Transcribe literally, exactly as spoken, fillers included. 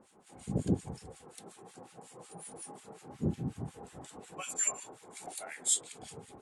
Let's go. Thanks.